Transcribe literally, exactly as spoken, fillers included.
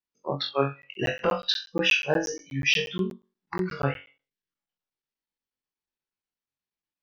entre la porte cauchoise et le château Bouveret.